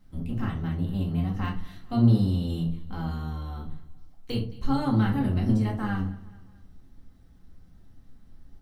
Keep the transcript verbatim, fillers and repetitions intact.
ที่ผ่านมานี่เองเนี่ยนะคะก็มีติดเพิ่มมาเท่าไหร่ไหมคุณจิรตา